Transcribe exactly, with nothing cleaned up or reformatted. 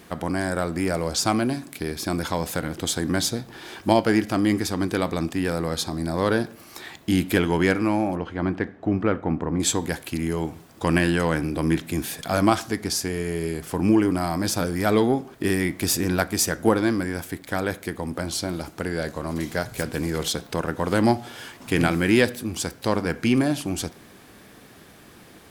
A poner al día los exámenes que se han dejado de hacer en estos seis meses. Vamos a pedir también que se aumente la plantilla de los examinadores y que el Gobierno, lógicamente, cumpla el compromiso que adquirió con ellos en dos mil quince. Además de que se formule una mesa de diálogo eh, que se, en la que se acuerden medidas fiscales que compensen las pérdidas económicas que ha tenido el sector. Recordemos que en Almería es un sector de pymes, un sector